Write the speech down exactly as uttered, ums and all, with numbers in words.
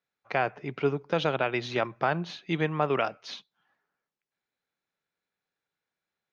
Mercat i productes agraris llampants i ben madurats.